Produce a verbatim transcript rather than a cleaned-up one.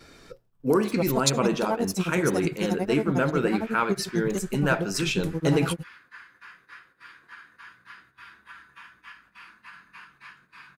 Or you could be lying about a job entirely, and they remember that you have experience in that position, and then